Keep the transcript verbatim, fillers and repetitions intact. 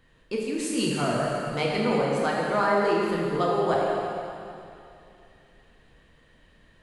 If you see her, make a noise like a dry leaf and blow away.